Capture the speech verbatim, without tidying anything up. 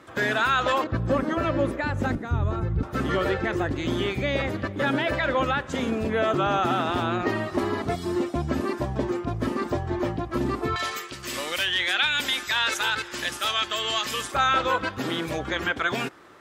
Porque una busca sacaba y yo dije hasta aquí llegué, ya me cargó la chingada. Logré llegar a mi casa, estaba todo asustado, mi mujer me preguntó